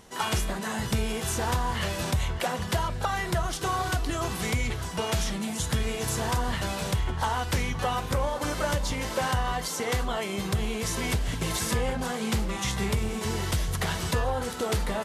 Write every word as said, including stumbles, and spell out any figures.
Остановиться, когда поймешь, что от любви больше не скрыться. А ты попробуй прочитать все мои мысли и все мои мечты, в которых только